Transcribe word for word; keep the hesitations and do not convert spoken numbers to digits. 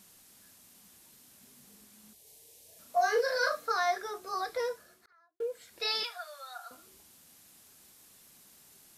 Unsere Vollgebote haben Stehhöhe.